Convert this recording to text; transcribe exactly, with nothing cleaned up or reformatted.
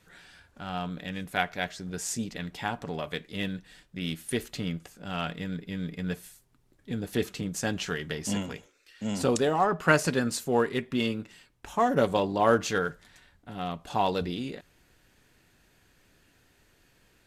Um, and in fact, actually, the seat and capital of it in the fifteenth, uh, in in in the in the fifteenth century, basically. Mm. Mm. So there are precedents for it being part of a larger uh, polity.